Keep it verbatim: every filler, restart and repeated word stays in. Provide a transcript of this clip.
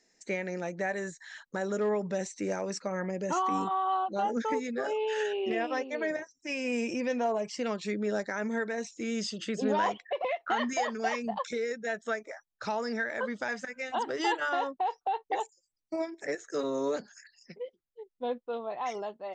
standing. Like that is my literal bestie. I always call her my bestie. Oh, that's um, so you know? Sweet. Yeah, I'm like, you're my bestie. Even though like she don't treat me like I'm her bestie. She treats me right? like I'm the annoying kid that's like calling her every five seconds. But you know, it's cool. It's cool. That's so funny. I love that.